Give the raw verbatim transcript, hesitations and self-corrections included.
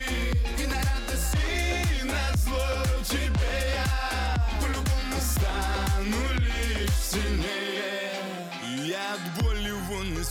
И на радость, и на зло тебе я по-любому стану лишь сильнее. Я от боли вон из